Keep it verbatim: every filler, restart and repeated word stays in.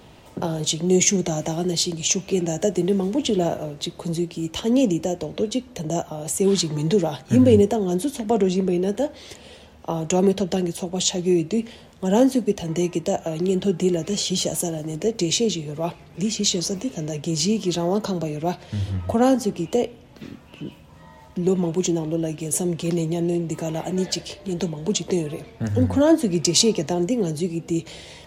jik neshu da da na shingi shuken da da dinde mangbu jila jik khunju ki thanye di da do jik thanda seu jik mindura yimbe ne ta nganzu chokba ro jimbe na da drama top dang ki chokba chagyo idi ngaranzu bi thande ki da nyentho dila da shisha sala ne da deshe ji yorwa di shisha sa di thanda geji ki rawa khangba yorwa koranzu ki te lo mangbu jina lo la ge sam ge ne nyan ne dikala ani chik nyentho mangbu jik te yore koranzu ki deshe ke dan di nganzu ki di